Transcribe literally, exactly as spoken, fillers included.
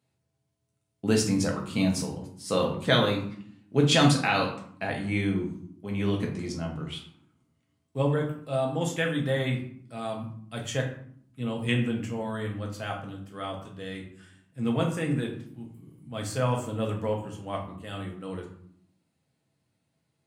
listings that were canceled. So Kelly, what jumps out at you when you look at these numbers? Well, Rick, uh, most every day um, I check, you know, inventory and what's happening throughout the day. And the one thing that myself and other brokers in Whatcom County have noted